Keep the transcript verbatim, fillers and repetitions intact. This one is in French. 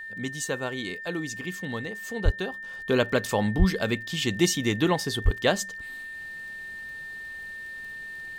Mehdi Savary et Aloïs Griffon-Monet, fondateurs de la plateforme Bouge, avec qui j'ai décidé de lancer ce podcast.